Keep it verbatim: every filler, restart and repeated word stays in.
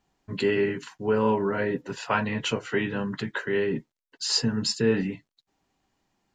gave Will Wright the financial freedom to create SimCity.